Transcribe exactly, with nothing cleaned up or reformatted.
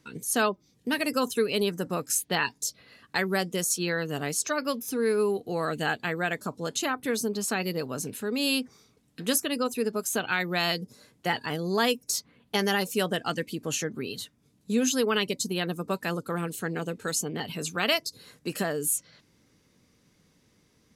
So I'm not going to go through any of the books that I read this year that I struggled through or that I read a couple of chapters and decided it wasn't for me. I'm just going to go through the books that I read that I liked and that I feel that other people should read. Usually when I get to the end of a book, I look around for another person that has read it because